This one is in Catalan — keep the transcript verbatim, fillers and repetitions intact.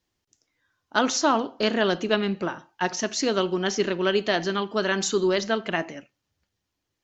El sòl és relativament pla, a excepció d'algunes irregularitats en el quadrant sud-oest del cràter.